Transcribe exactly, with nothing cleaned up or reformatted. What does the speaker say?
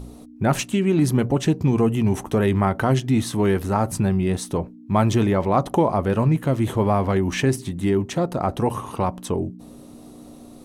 Navštívili sme početnú rodinu, v ktorej má každý svoje vzácne miesto. Manželia Vladko a Veronika vychovávajú šesť dievčat a troch chlapcov.